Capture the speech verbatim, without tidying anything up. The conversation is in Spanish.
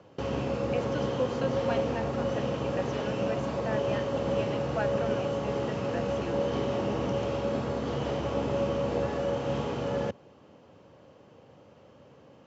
Estos cursos cuentan con certificación universitaria y tienen cuatro meses de duración.